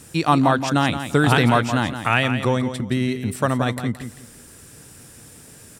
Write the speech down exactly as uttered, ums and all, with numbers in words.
On March ninth, Thursday, March ninth. I am going to be in front of my computer.